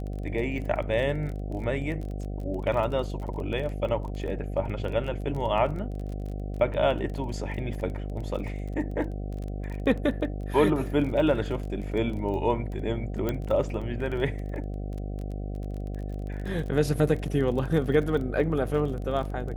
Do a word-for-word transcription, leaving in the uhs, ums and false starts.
جاي تعبان وميت، وكان عندنا الصبح كليه فانا ما كنتش قادر، فاحنا شغلنا الفيلم وقعدنا، فجاه لقيته بيصحيني الفجر ومصلي. بقول له الفيلم، قال لي انا شفت الفيلم وقمت نمت وانت اصلا مش داري بيه. يا باشا فاتك كتير والله، بجد من اجمل الافلام اللي اتبعها في حياتك.